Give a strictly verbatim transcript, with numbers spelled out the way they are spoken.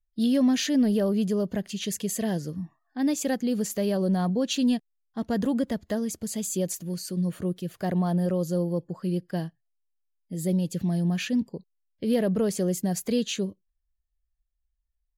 Ее машину я увидела практически сразу. Она сиротливо стояла на обочине, а подруга топталась по соседству, сунув руки в карманы розового пуховика. Заметив мою машинку, Вера бросилась навстречу,